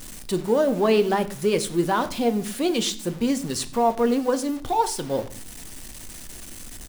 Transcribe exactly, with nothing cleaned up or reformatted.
To go away like this without having finished the business properly was impossible.